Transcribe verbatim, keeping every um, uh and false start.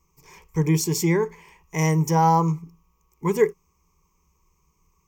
produced this year. And um, were there